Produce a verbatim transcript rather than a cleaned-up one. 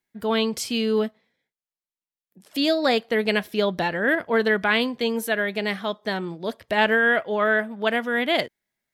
going to feel like they're going to feel better, or they're buying things that are going to help them look better, or whatever it is.